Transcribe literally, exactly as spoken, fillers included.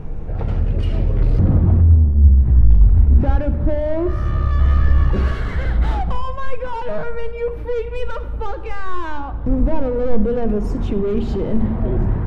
Got it, pulse. Oh my god, Herman, you freaked me the fuck out. We got a little bit of a situation.